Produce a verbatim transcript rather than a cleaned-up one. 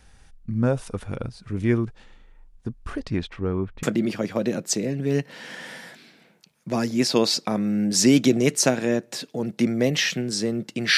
mirth of hers revealed the prettiest row of teeth. Von dem ich euch heute erzählen will, war Jesus am See Genezareth und die Menschen sind in